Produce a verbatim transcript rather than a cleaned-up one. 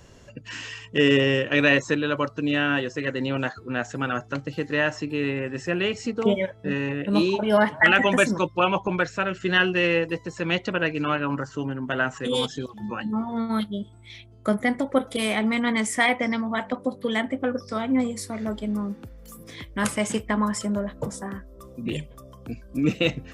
eh, agradecerle la oportunidad. Yo sé que ha tenido una, una semana bastante ajetreada, así que desearle éxito. Sí, eh, y ojalá convers podamos conversar al final de, de este semestre para que nos haga un resumen, un balance de cómo sí, ha sido tu año. Muy contentos porque al menos en el S A E tenemos hartos postulantes para el otro año y eso es lo que nos, nos hace decir si estamos haciendo las cosas bien. Bien.